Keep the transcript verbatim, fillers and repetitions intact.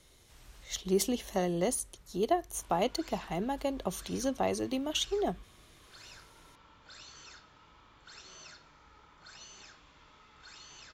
Schließlich verlässt jeder zweite Geheimagent auf diese Weise die Maschine.